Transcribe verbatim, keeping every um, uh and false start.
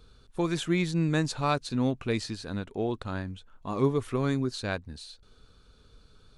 For this reason, men's hearts in all places and at all times are overflowing with sadness.